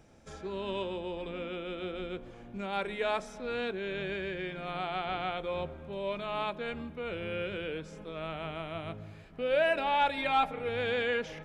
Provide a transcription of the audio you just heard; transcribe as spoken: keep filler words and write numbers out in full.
Sole, un'aria serena dopo una tempesta, per aria fresca